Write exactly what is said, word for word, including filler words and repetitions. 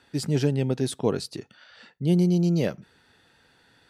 Ты снижением этой скорости. Не-не-не-не-не.